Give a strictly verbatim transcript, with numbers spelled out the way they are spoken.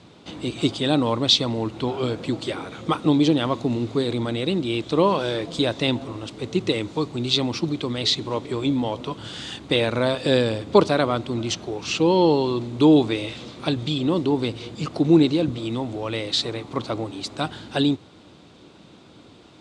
e, e che la norma sia molto eh, più chiara, ma non bisognava comunque rimanere indietro, eh, chi ha tempo non aspetti tempo, e quindi ci siamo subito messi proprio in moto per eh, portare avanti un discorso dove Albino, dove il comune di Albino vuole essere protagonista all'interno